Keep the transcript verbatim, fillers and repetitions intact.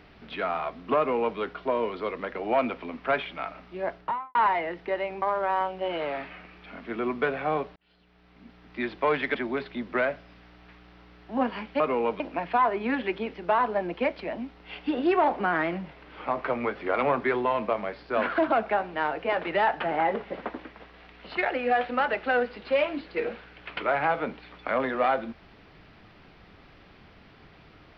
Job. Blood all over the clothes ought to make a wonderful impression on him. Your eye is getting more around there. Time for a little bit of help. Do you suppose you got your whiskey breath? Well, I think, blood all over... I think my father usually keeps a bottle in the kitchen. He, he won't mind. I'll come with you. I don't want to be alone by myself. Oh, come now. It can't be that bad. Surely you have some other clothes to change to. But I haven't. I only arrived in...